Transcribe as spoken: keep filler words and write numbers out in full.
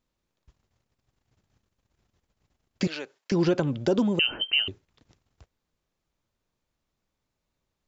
Ты же, ты уже там додумываешь?